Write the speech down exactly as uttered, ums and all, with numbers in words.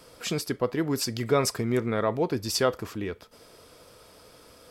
общности потребуется гигантская мирная работа десятков лет.